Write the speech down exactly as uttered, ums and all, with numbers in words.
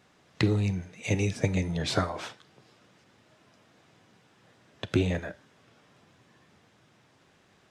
doing anything in yourself to be in it.